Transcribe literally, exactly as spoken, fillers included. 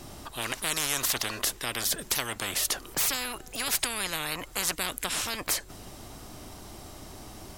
on any incident that is terror-based. So your storyline is about the hunt